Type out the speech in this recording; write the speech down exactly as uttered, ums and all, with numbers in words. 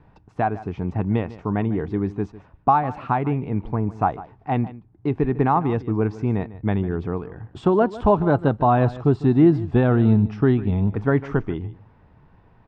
statisticians had missed for many years. It was this bias hiding in plain sight. And if it had been obvious, we would have seen it many years earlier. So let's talk about that bias, because it is very intriguing. It's very trippy.